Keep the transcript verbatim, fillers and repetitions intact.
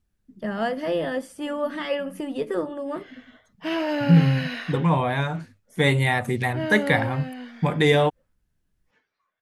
Trời ơi, thấy ờ, siêu hay luôn, siêu dễ thương luôn á. Đúng rồi á, về nhà thì làm tất cả mọi điều.